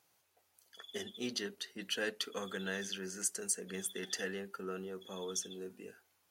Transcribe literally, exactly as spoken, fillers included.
In Egypt, he tried to organize resistance against the Italian colonial powers in Libya.